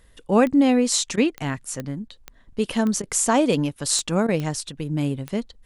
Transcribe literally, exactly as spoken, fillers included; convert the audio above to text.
Ordinary street accident becomes exciting if a story has to be made of it.